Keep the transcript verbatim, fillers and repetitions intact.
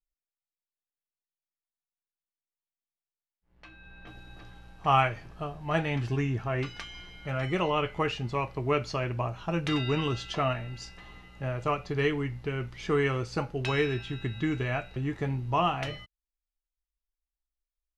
Hi, uh, my name's Lee Height, and I get a lot of questions off the website about how to do windlass chimes. And I thought today we'd uh, show you a simple way that you could do that. You can buy